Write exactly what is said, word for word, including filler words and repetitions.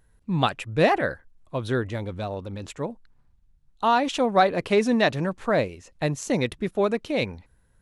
"Much better," observed Young-a-Vello the minstrel. "I shall write a canzonet in her praise, and sing it before the king."